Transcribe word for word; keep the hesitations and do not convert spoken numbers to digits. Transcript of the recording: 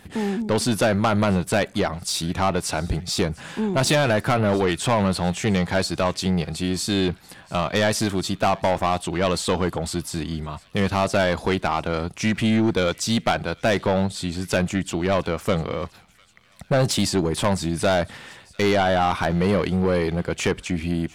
嗯，都是在慢慢的在养其他的产品线。嗯，那现在来看呢，伟创呢，从去年开始到今年，其实是呃 A I 伺服器大爆发主要的受惠公司之一嘛，因为它在辉达的 G P U 的基板的代工，其实占据主要的份额。但是其实伟创其实在 A I 啊，还没有因为那个 ChatGPT